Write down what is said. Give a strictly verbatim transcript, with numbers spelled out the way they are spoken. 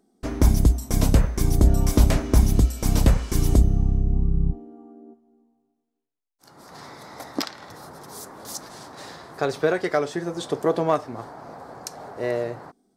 Καλησπέρα και καλώς ήρθατε στο πρώτο μάθημα. Ε,